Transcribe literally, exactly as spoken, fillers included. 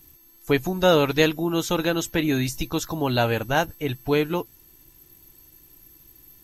Fue fundador de algunos órganos periodísticos como La Verdad, El Pueblo